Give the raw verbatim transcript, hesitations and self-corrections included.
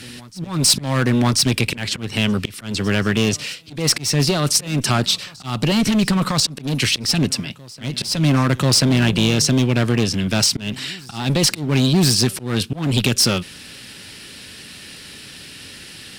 one smart and wants to make a connection with him or be friends or whatever it is, he basically says, yeah, let's stay in touch. Uh, but anytime you come across something interesting, send it to me, right? Just send me an article, send me an idea, send me whatever it is, an investment. Uh, and basically what he uses it for is, one, he gets a